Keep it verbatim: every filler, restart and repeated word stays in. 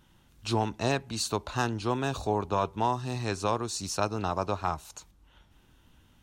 جمعه بیست و پنجم خرداد ماه هزار و سیصد و نود و هفت